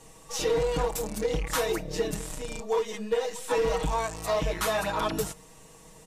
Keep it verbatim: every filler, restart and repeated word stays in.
Check up a mixtape just to see where your nuts at. I'm the heart of Atlanta, I'm the